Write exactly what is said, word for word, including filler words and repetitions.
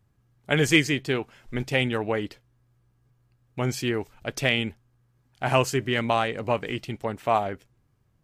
And it's easy to maintain your weight once you attain a healthy B M I above eighteen point five.